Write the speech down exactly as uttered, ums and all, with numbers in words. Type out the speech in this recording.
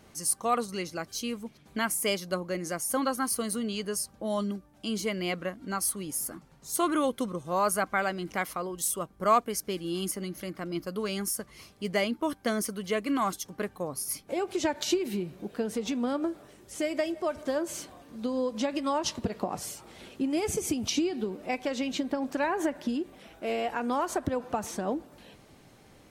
as escolas do Legislativo, na sede da Organização das Nações Unidas, ONU, em Genebra, na Suíça. Sobre o Outubro Rosa, a parlamentar falou de sua própria experiência no enfrentamento à doença e da importância do diagnóstico precoce. Eu que já tive o câncer de mama, sei da importância do diagnóstico precoce. E nesse sentido é que a gente então traz aqui é, a nossa preocupação